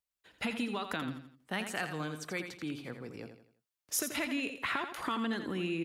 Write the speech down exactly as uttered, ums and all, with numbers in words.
Peggy, welcome. Thanks, Evelyn. It's great to be here with you. So, Peggy, how prominently